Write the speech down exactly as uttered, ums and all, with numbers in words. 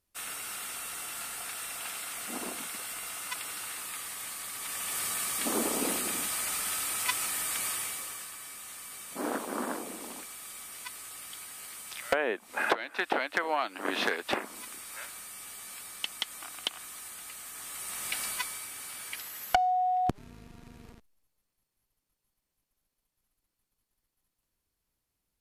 Right. twenty twenty-one, we said.